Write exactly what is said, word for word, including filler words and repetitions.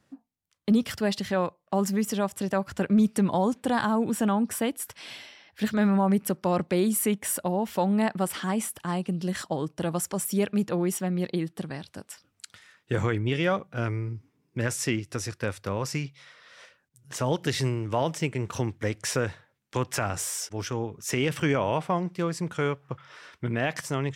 Nick, du hast dich ja als Wissenschaftsredakteur mit dem Altern auch auseinandergesetzt. Vielleicht müssen wir mal mit so ein paar Basics anfangen. Was heisst eigentlich Altern? Was passiert mit uns, wenn wir älter werden? Ja, hoi Mirja. Ähm, merci, dass ich da sein darf. Das Alter ist ein wahnsinnig komplexer Prozess, der schon sehr früh anfängt in unserem Körper. Man merkt es noch nicht